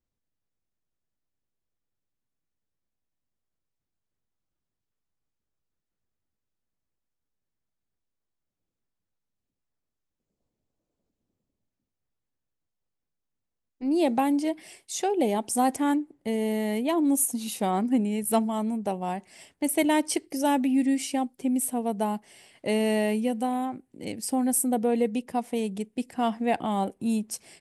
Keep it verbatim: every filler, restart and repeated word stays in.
Niye? Bence şöyle yap. Zaten e, yalnızsın şu an. Hani zamanın da var. Mesela çık güzel bir yürüyüş yap temiz havada. E, ya da e, sonrasında böyle bir kafeye git, bir kahve al, iç.